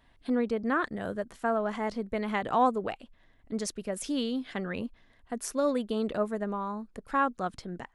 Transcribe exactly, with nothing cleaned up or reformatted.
Henry did not know that the fellow ahead had been ahead all the way, and just because he, Henry, had slowly gained over them all, the crowd loved him best.